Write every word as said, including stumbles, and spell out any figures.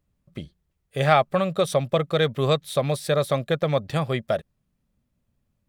ବି ଏହା ଆପଣଙ୍କ ସମ୍ପର୍କରେ ବୃହତ୍ ସମସ୍ୟାର ସଙ୍କେତ ମଧ୍ୟ ହୋଇପାରେ ।